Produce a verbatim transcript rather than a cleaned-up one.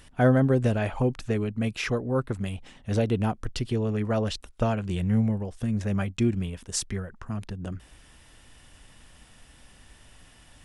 I remember that I hoped they would make short work of me, as I did not particularly relish the thought of the innumerable things they might do to me if the spirit prompted them.